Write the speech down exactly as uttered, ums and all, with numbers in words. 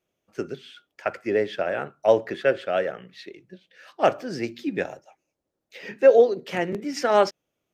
tıdır. Takdire şayan, alkışa şayan bir şeydir. Artı zeki bir adam. Ve o kendi sahasında